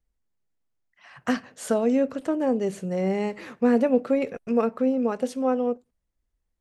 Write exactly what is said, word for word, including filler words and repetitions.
あ、そういうことなんですね。まあ、でもクイまあ、クイーンも私もあの